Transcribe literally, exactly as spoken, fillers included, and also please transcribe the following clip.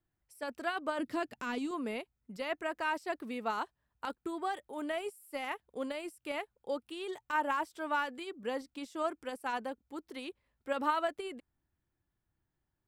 सत्रह वर्षक आयुमे जयप्रकाशक विवाह अक्टूबर उन्नैस सए उन्नैस केँ ओकील आ राष्ट्रवादी ब्रजकिशोर प्रसादक पुत्री प्रभावती